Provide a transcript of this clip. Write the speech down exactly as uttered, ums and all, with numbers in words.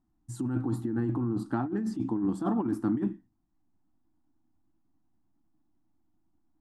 Es una cuestión ahí con los cables y con los árboles también.